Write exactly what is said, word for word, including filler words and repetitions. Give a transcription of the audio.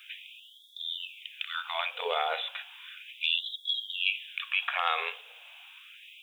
We're going to ask to become